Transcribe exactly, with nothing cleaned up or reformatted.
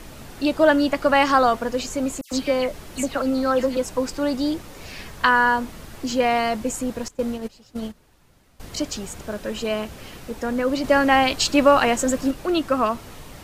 je kolem ní takové halo, protože si myslím, že by se o ní mělo dozvědět spoustu lidí a že by si ji prostě měli všichni přečíst, protože je to neuvěřitelné čtivo a já jsem zatím u nikoho